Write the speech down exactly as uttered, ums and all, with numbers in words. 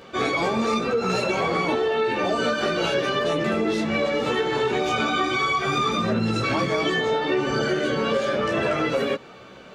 The only, I don't know, the only thing I can think is the White House.